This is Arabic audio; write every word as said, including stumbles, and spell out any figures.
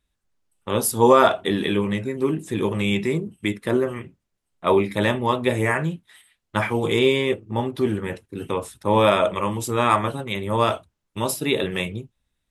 خلاص، هو ال- الاغنيتين دول، في الاغنيتين بيتكلم او الكلام موجه يعني نحو ايه مامته اللي ماتت، اللي توفت. هو مروان موسى ده عامة يعني هو مصري ألماني،